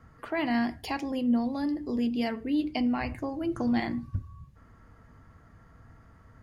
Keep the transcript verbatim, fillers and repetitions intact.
Crenna, Kathleen Nolan, Lydia Reed and Michael Winkelman.